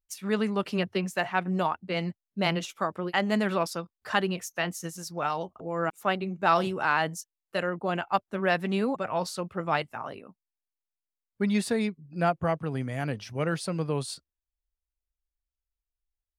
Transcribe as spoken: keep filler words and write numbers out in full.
It's really looking at things that have not been managed properly. And then there's also cutting expenses as well, or finding value adds that are going to up the revenue, but also provide value. When you say not properly managed, what are some of those